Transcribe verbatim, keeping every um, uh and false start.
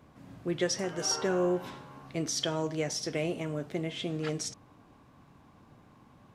We just had the stove installed yesterday and we're finishing the installation.